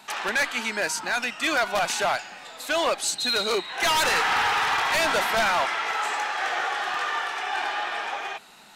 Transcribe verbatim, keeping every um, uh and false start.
Bernecke, he missed. Now they do have last shot. Phillips to the hoop. Got it! And the foul.